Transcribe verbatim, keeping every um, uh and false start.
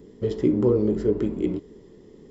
domestic bond makes a big